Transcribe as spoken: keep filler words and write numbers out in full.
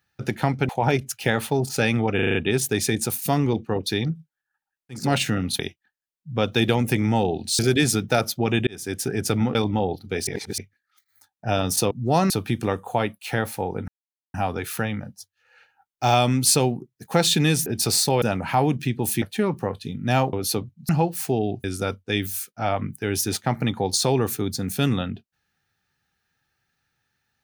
But the company is quite careful saying what it is. They say it's a fungal protein. I think mushrooms, but they don't think molds. Because it is, a, that's what it is. It's, it's a mold, basically. Uh, so one, so people are quite careful in how they frame it. Um, so the question is, it's a soy, then how would people feel bacterial protein? Now, so hopeful is that they've, um, there's this company called Solar Foods in Finland.